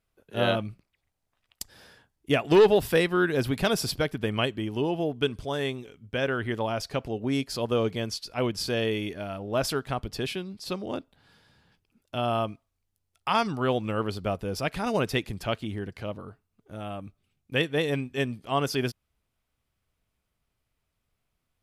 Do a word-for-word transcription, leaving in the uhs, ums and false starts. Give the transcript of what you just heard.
Yeah. Um, yeah, Louisville favored, as we kind of suspected they might be. Louisville been playing better here the last couple of weeks, although against, I would say, uh, lesser competition somewhat. Um, I'm real nervous about this. I kind of want to take Kentucky here to cover. Um, they, they, and, and honestly, this